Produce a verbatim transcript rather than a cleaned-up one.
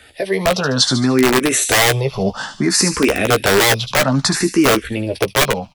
Every mother is familiar with this style nipple. We have simply added the large bottom to fit the opening of the bottle.